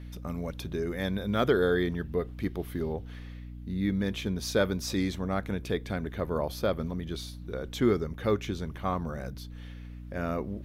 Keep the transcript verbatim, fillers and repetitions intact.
on what to do. And another area in your book, People Fuel, you mentioned the seven C's. We're not going to take time to cover all seven. Let me just, uh, two of them, coaches and comrades. Uh,